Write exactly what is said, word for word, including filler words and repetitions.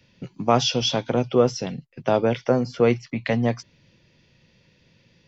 Baso sakratua zen, eta bertan zuhaitz bikainak zeuden.